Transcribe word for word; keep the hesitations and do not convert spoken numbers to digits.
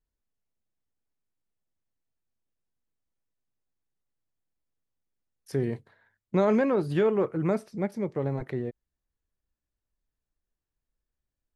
Sí. No, al menos yo lo, el más, máximo problema que llegué